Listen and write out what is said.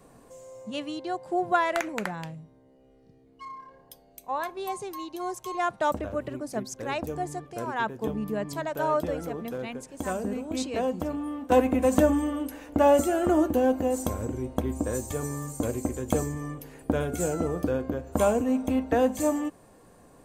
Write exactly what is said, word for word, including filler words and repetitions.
ये वीडियो खूब वायरल हो रहा है। और भी ऐसे वीडियोस के लिए आप टॉप रिपोर्टर को सब्सक्राइब कर सकते हैं। और आपको वीडियो अच्छा लगा हो तो इसे अपने फ्रेंड्स के साथ जरूर शेयर कीजिए।